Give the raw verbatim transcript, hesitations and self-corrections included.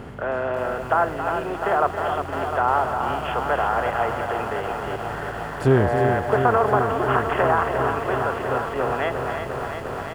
eh, dà il limite alla possibilità di scioperare ai dipendenti. Sì, eh, sì, questa sì, normativa sì, ha creato in questa situazione